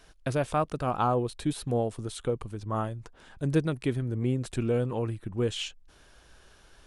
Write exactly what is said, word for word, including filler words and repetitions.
as I felt that our hour was too small for the scope of his mind, and did not give him the means to learn all he could wish.